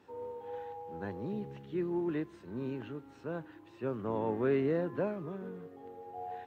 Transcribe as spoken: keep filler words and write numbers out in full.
На нитке улиц нижутся все новые дома.